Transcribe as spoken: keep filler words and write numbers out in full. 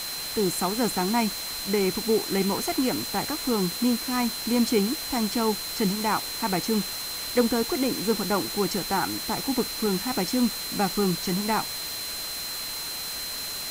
Từ sáu giờ sáng nay, để phục vụ lấy mẫu xét nghiệm tại các phường Minh Khai, Liêm Chính, Thanh Châu, Trần Hưng Đạo, Hai Bà Trưng, đồng thời quyết định dừng hoạt động của chợ tạm tại khu vực phường Hai Bà Trưng và phường Trần Hưng Đạo.